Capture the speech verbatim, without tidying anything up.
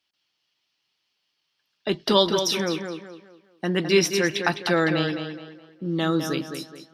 I told the truth, and the district attorney knows it.